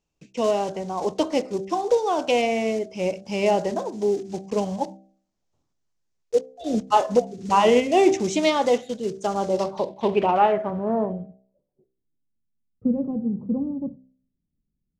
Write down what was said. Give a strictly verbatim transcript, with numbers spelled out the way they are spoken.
지켜야 되나? 어떻게 그 평등하게 대 대해야 되나? 뭐 뭐 그런 거? 보통 말 뭐 말을 조심해야 될 수도 있잖아, 내가 거 거기 나라에서는. 그래 가지고 그런 것